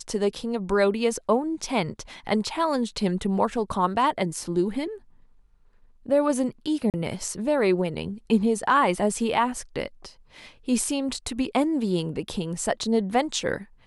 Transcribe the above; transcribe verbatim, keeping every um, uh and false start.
to the king of Barodia's own tent and challenged him to mortal combat and slew him? There was an eagerness, very winning, in his eyes as he asked it. He seemed to be envying the king such an adventure.